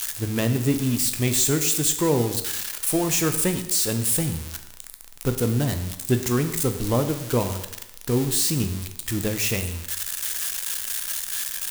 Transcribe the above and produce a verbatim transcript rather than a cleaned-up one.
The men of the east may search the scrolls, forge your fates and fame, but the men that drink the blood of God go singing to their shame.